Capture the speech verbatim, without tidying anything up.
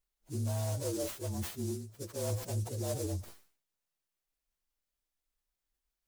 una relación así que fue bastante larga.